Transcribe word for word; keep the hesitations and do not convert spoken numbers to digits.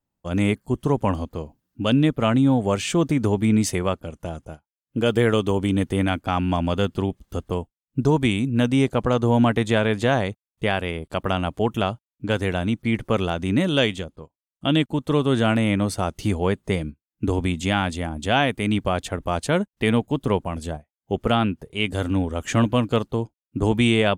અને એક કૂતરો પણ હતો. બંને પ્રાણીઓ વર્ષોથી ધોબીની સેવા કરતા હતા. ગધેડો ધોબીને તેના કામમાં મદદરૂપ થતો. ધોબી નદીએ કપડાં ધોવા માટે જ્યારે જાય ત્યારે કપડાના પોટલા ગધેડાની પીઠ પર લાદીને લઈ જતો અને કૂતરો તો જાણે એનો સાથી હોય તેમ. ધોબી જ્યાં જ્યાં જાય તેની પાછળ પાછળ તેનો કૂતરો પણ જાય. ઉપરાંત એ ઘરનું રક્ષણ પણ કરતો. ધોબીએ આ